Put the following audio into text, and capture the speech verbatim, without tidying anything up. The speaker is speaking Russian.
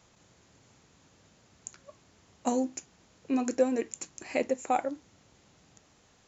Old MacDonald had a farm.